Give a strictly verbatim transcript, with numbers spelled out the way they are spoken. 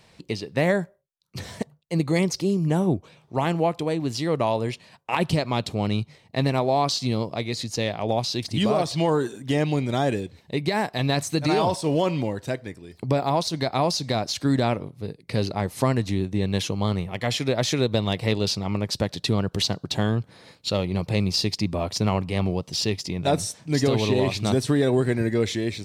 Is it there? In the grand scheme, no. Ryan walked away with zero dollars. I kept my twenty, and then I lost, you know, I guess you'd say I lost sixty you bucks. You lost more gambling than I did. It got, and that's the and deal. I also won more, technically. But I also got I also got screwed out of it because I fronted you the initial money. Like I should I should have been like, hey, listen, I'm gonna expect a two hundred percent return. So, you know, pay me sixty bucks, then I would gamble with the sixty, and then that's negotiations. That's where you gotta work on your negotiations.